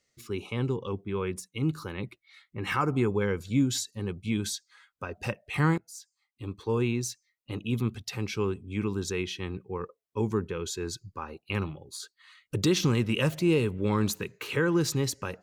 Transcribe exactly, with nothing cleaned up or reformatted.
handle opioids in clinic, and how to be aware of use and abuse by pet parents, employees, and even potential utilization or overdoses by animals. Additionally, the F D A warns that carelessness by